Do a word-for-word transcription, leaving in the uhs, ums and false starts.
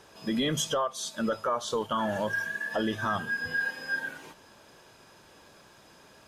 The game starts in the castle town of Alihan.